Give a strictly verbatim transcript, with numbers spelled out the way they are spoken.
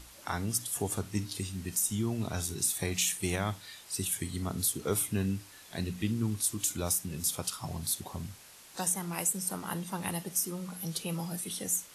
Angst vor verbindlichen Beziehungen, also es fällt schwer, sich für jemanden zu öffnen, eine Bindung zuzulassen, ins Vertrauen zu kommen. Was ja meistens so am Anfang einer Beziehung ein Thema häufig ist.